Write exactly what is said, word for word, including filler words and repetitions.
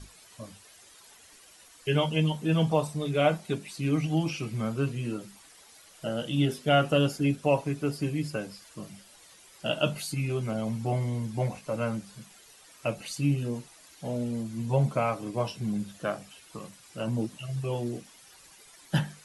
Eu não, eu, não, eu não posso negar que aprecio os luxos, não é, da vida. Ah, e esse cara estar a ser hipócrita se eu dissesse. Pronto. Ah, aprecio, não é, um bom, bom restaurante. Aprecio um bom carro. Eu gosto muito de carros. Pronto. É o meu, é o meu-